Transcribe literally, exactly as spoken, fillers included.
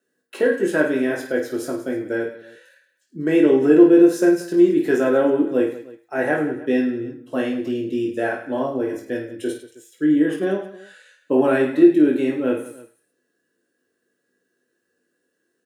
characters having aspects was something that made a little bit of sense to me because I don't like I haven't been playing D and D that long. Like it's been just three years now. But when I did do a game of